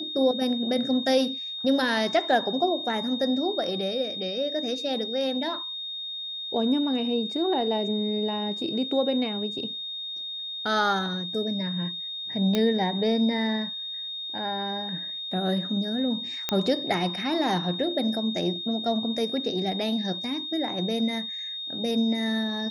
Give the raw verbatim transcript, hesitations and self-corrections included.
tour bên bên công ty, nhưng mà chắc là cũng có một vài thông tin thú vị để để có thể share được với em đó. Ủa nhưng mà ngày hồi trước là là là chị đi tour bên nào vậy chị? Ờ, tour bên nào hả? Hình như là bên à, à, trời ơi không nhớ luôn. Hồi trước đại khái là hồi trước bên công ty công công ty của chị là đang hợp tác với lại bên à, bên à,